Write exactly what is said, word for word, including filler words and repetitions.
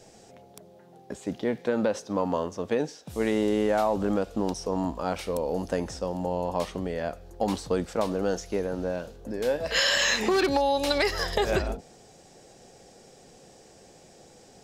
Det er sikkert den beste mammaen som finnes, fordi jeg har aldri møtt noen som er så omtenksom og har så mye omsorg for andre mennesker enn det du gjør. Hormonene mine. Ja.